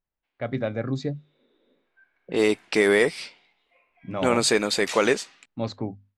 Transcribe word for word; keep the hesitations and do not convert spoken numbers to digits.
Capital de Rusia. Eh, Quebec. No, no No, sé, no sé cuál es. Moscú.